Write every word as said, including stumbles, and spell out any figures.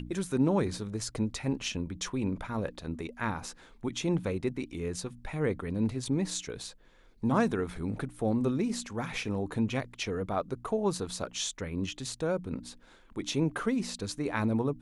It was the noise of this contention between Pallet and the ass which invaded the ears of Peregrine and his mistress, neither of whom could form the least rational conjecture about the cause of such strange disturbance, which increased as the animal